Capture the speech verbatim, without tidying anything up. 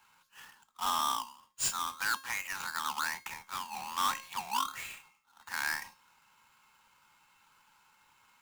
Um, so their pages are going to rank in Google, not yours, okay?